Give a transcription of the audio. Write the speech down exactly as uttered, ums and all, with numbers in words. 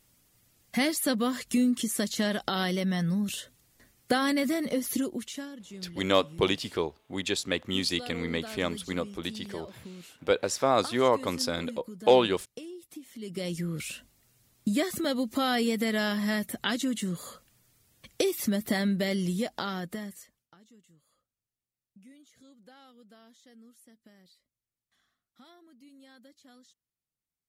Her sabah gün ki saçar aleme nur. Daneden ötürü uçar cümle. We're not political. We just make music and we make films. We're not political. But as far as you are concerned, all your... Ey tifli gayur. Yatma bu payede rahat acocuk. Etme tembelliği adet acocuk. Gün çıkıp dağı daşa nur seper. Hamı dünyada çalış...